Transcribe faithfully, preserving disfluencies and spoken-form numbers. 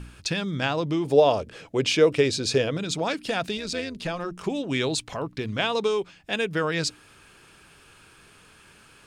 Tim Malibu vlog, which showcases him and his wife Kathy as they encounter cool wheels parked in Malibu and at various